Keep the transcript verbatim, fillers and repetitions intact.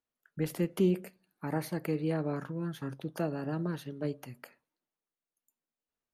Bestetik, arrazakeria barruan sartuta darama zenbaitek.